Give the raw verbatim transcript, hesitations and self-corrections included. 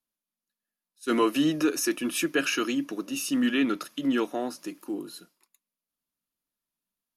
Ce mot vide, c'est une supercherie pour dissimuler notre ignorance des causes.